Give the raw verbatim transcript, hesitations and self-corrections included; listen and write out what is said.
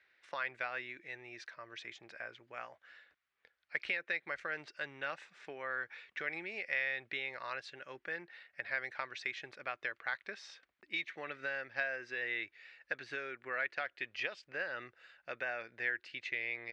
find value in these conversations as well. I can't thank my friends enough for joining me and being honest and open and having conversations about their practice. Each one of them has a episode where I talk to just them about their teaching